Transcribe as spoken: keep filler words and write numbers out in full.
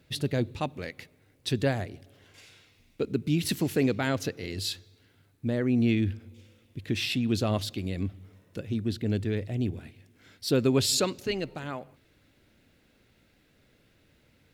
to go public today. But the beautiful thing about it is Mary knew, because she was asking him, that he was going to do it anyway. So there was something about